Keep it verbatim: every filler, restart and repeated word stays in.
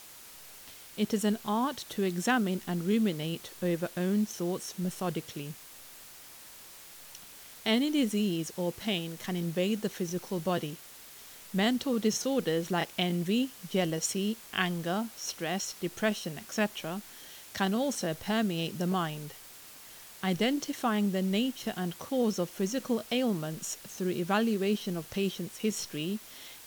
It is an art to examine and ruminate over own thoughts methodically. Any disease or pain can invade the physical body. Mental disorders like envy, jealousy, anger, stress, depression, et cetera can also permeate the mind. Identifying the nature and cause of physical ailments through evaluation of patients' history,